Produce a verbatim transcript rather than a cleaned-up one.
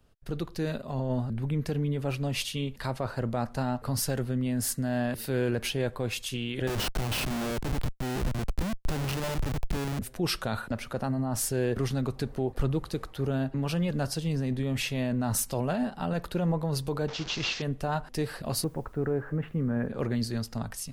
Produkty o długim terminie ważności, kawa, herbata, konserwy mięsne w lepszej jakości, ryż, kasze, także produkty w puszkach, na przykład ananasy, różnego typu produkty, które może nie na co dzień znajdują się na stole, ale które mogą wzbogacić święta tych osób, o których myślimy, organizując tą akcję.